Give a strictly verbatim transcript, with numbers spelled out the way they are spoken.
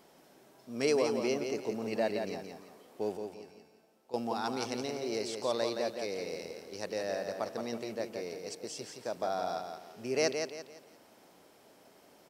meio ambiente comunidade povo como a mi hene escola ida que ada departamento ida que específica ba direct